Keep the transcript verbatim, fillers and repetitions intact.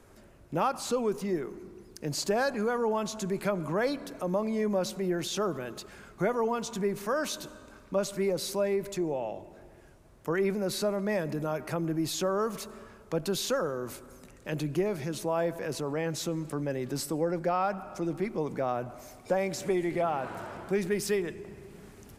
Not so with you. Instead, whoever wants to become great among you must be your servant. Whoever wants to be first must be a slave to all. For even the Son of Man did not come to be served, but to serve and to give his life as a ransom for many. This is the word of God for the people of God. Thanks be to God. Please be seated.